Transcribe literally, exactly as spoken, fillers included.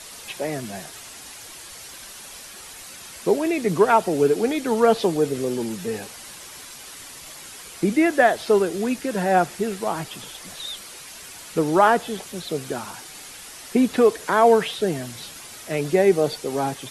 Understand that. But we need to grapple with it. We need to wrestle with it a little bit. He did that so that we could have His righteousness. The righteousness of God. He took our sins and gave us the righteousness.